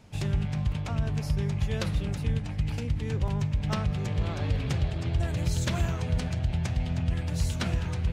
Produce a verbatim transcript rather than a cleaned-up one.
I have a suggestion to keep you all occupied. Learn to swim. Learn to swim.